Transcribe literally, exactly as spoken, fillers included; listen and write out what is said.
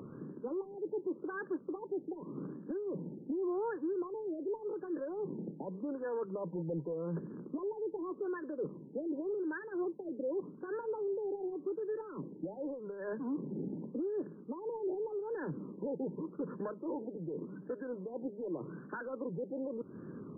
ಎಲ್ಲದಕ್ಕೂ ಪುಷ್ಪ ಪುಷ್ಪ ಪುಷ್ಪ. ನೀವು ಈ ಮನೆ ಯಜಮಾನ್ರು ಕಂಡ್ರು ಅಬ್ದುಲ್ಗೆ ಯಾವಾಗ ಜ್ಞಾಪಕ ಬಂತು? ಎಲ್ಲದಕ್ಕೂ ಹಾಸ್ಯ ಮಾಡ್ಬೇಡಿ. ಒಂದ್ ಹೆಣ್ಣಿನ ಮಾನ ಹೋಗ್ತಾ ಇದ್ರು ಸಂಬಂಧ ಹಿಂದೆ ಇರೋ ಕೂತಿದ್ದೀರಾ? ಯಾವ ಹೆಣ್ಣೆ? ನಾನೇ ಒಂದು ಹೆಣ್ಣಲ್ವೇನ? ಮತ್ತೆ ಹೋಗ್ಬಿಟ್ಟಿದ್ದು ಜ್ಞಾಪಿಸಿದಲ್ಲ. ಹಾಗಾದ್ರೂ ಜೊತೆ